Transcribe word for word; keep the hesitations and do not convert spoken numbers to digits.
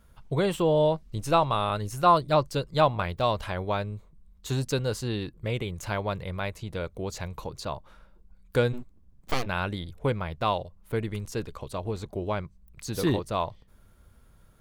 我跟你说，你知道吗？你知道要真要买到台湾，就是真的是 Made in Taiwan M I T 的国产口罩，跟在哪里会买到菲律宾制的口罩，或者是国外制的口罩？